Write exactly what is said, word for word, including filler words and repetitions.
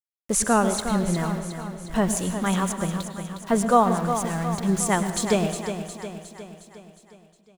The Scarlet Pimpernel, Percy, my husband, has gone on this errand himself today.